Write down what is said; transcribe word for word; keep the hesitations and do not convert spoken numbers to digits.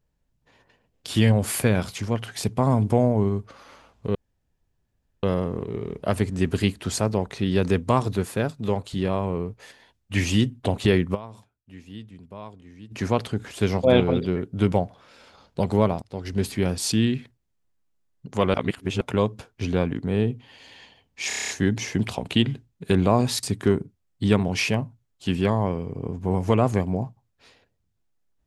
qui est en fer. Tu vois le truc, c'est pas un banc euh, euh, avec des briques, tout ça. Donc il y a des barres de fer, donc il y a euh, du vide, donc il y a une barre, du vide, une barre, du vide. Tu vois le truc, ce genre Ouais, je vois de, le truc. de, de banc. Donc voilà, donc je me suis assis, voilà, avec mes clope, je l'ai allumé, je fume, je fume tranquille. Et là, c'est que il y a mon chien qui vient, euh, vo- voilà, vers moi.